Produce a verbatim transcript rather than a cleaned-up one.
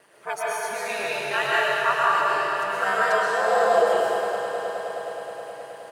Presbyterian United Properties, well